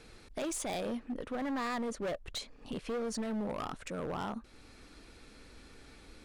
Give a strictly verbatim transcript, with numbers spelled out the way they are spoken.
They say that when a man is whipped, he feels no more after a while.